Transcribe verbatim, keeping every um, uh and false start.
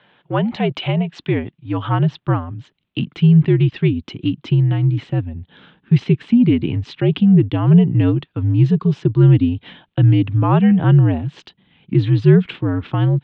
One Titanic spirit, Johannes Brahms, eighteen thirty-three to eighteen ninety-seven, who succeeded in striking the dominant note of musical sublimity amid modern unrest, is reserved for our final